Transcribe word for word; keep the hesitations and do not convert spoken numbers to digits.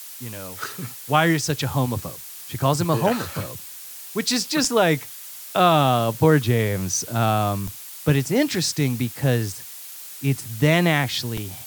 you know, why are you such a homophobe? She calls him a yeah. homophobe, which is just like, oh, poor James. Um, but it's interesting because it's then actually